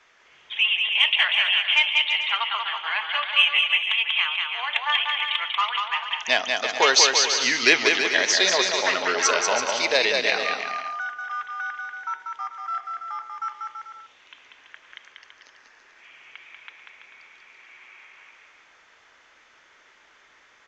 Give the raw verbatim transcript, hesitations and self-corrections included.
Please enter any ten-digit telephone number associated with the account or device that you are calling with. Now, now of course, of course, you live with your parents, so you know what the phone number is at home. Keep that in down.